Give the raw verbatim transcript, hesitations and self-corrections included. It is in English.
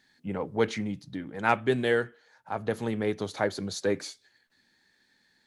you know, what you need to do. And I've been there. I've definitely made those types of mistakes.